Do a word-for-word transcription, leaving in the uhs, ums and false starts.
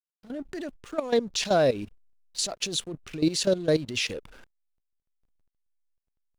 and a bit of prime tea, such as would please her ladyship."